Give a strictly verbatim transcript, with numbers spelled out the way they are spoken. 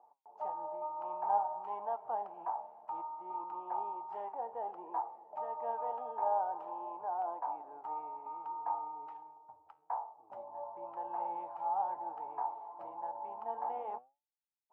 ನೆನಪಲಿ ಇದ್ದೀನಿ ಜಗದಲ್ಲಿ ಜಗವೆಲ್ಲ ನೀನಾಗಿರುವೆ ನೆನಪಿನಲ್ಲೇ ಹಾಡುವೆ ನೆನಪಿನಲ್ಲೇ